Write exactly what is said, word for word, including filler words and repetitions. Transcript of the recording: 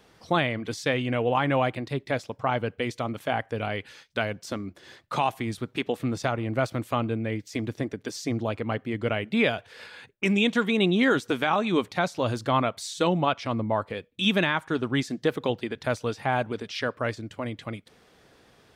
claim to say, you know, well, I know I can take Tesla private based on the fact that I, I had some coffees with people from the Saudi investment fund, and they seemed to think that this seemed like it might be a good idea. In the intervening years, the value of Tesla has gone up so much on the market, even after the recent difficulty that Tesla has had with its share price in twenty twenty.